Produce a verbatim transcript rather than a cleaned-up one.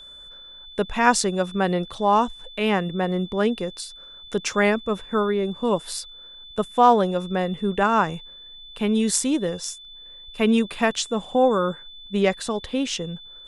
The passing of men in cloth and men in blankets, the tramp of hurrying hoofs, the falling of men who die. Can you see this? Can you catch the horror, the exultation,